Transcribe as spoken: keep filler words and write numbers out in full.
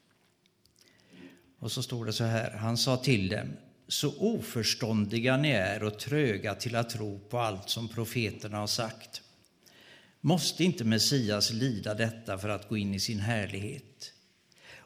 Och så står det så här: han sa till dem: så oförståndiga ni är och tröga till att tro på allt som profeterna har sagt. Måste inte Messias lida detta för att gå in i sin härlighet?